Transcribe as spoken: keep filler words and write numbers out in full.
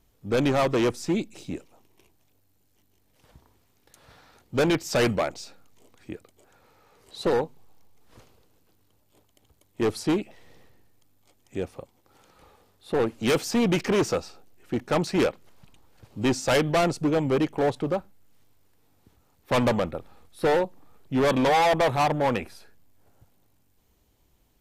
Then you have the F C here. Then its side bands here. So, F C, F M. So, F C decreases. If it comes here, these side bands become very close to the fundamental. So, your low order harmonics